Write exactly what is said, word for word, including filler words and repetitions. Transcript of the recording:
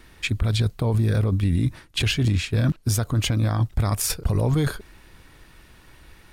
Ci pradziadowie robili, cieszyli się z zakończenia prac polowych.